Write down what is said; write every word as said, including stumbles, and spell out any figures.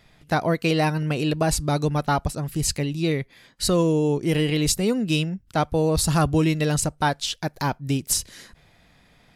or kailangan mailabas bago matapos ang fiscal year. So, i-release na yung game, tapos hahabulin na lang sa patch at updates.